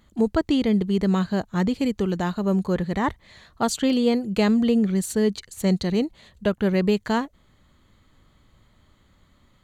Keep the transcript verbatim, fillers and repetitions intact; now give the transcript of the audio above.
முப்பத்தி இரண்டு வீதமாக அதிகரித்துள்ளதாகவும் கூறுகிறார் ஆஸ்திரேலியன் கேம்பிளிங் ரிசர்ச் சென்டரின் டாக்டர் ரெபேக்கா